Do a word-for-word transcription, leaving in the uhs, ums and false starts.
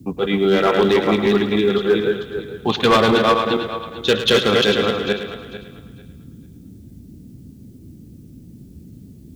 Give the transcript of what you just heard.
Company वगैरह को देखने के लिए उसके बारे में आप चर्चा कर रहे हैं।